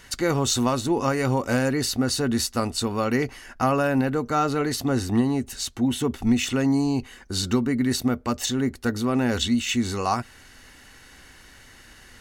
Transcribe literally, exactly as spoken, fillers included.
Sovětského svazu a jeho éry jsme se distancovali, ale nedokázali jsme změnit způsob myšlení z doby, kdy jsme patřili k takzvané říši zla.